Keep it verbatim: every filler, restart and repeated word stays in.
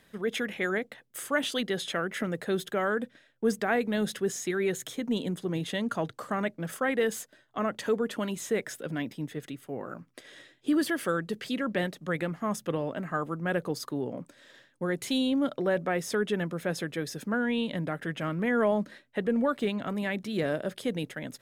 Richard Herrick, freshly discharged from the Coast Guard, was diagnosed with serious kidney inflammation called chronic nephritis on October twenty-sixth of nineteen fifty-four. He was referred to Peter Bent Brigham Hospital and Harvard Medical School, where a team led by surgeon and Professor Joseph Murray and Doctor John Merrill had been working on the idea of kidney transplant.